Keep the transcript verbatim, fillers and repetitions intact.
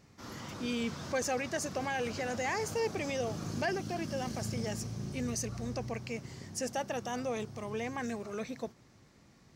Y pues ahorita se toma la ligera de, ah, está deprimido, va al doctor y te dan pastillas. Y no es el punto, porque se está tratando el problema neurológico